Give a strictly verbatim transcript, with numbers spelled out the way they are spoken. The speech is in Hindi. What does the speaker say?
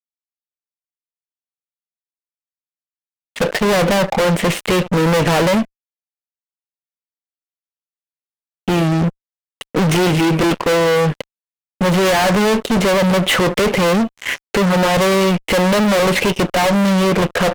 सबसे ज्यादा कौन से स्टेट में? मेघालय। जी जी बिल्कुल, मुझे याद है कि जब हम लोग छोटे थे तो हमारे चंदन नॉलेज की किताब में ये लिखा